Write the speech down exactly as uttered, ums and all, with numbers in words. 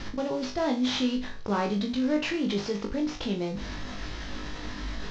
When it was done, she glided into her tree just as the prince came in.